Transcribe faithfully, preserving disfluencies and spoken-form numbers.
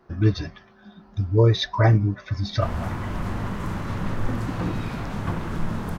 The blizzard. The boy scrambled for the sunlight.